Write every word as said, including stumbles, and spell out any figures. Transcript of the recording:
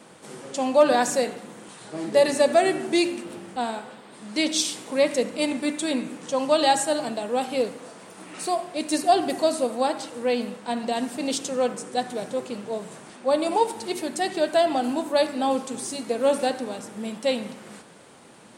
Chongolo Yasel. There is a very big uh, ditch created in between Chongolo Yasel and Arua Hill. So it is all because of what? Rain and the unfinished roads that we are talking of. When you move, if you take your time and move right now to see the roads that was maintained,